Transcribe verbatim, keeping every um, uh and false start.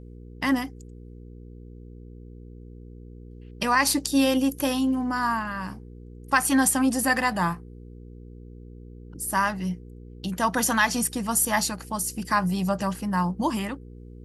É, né? Eu acho que ele tem uma fascinação em desagradar, sabe? Então, personagens que você achou que fosse ficar vivo até o final morreram.